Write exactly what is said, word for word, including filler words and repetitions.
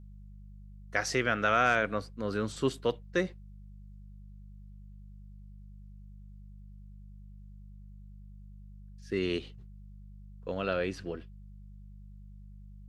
Casi me andaba, nos, nos dio un sustote. Sí, como la béisbol.